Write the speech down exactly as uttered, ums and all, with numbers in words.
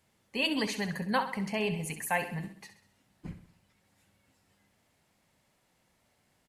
The Englishman could not contain his excitement.